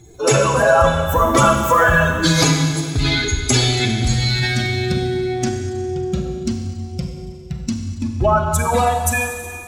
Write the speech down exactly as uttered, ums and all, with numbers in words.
Little help from my friends. What do I do?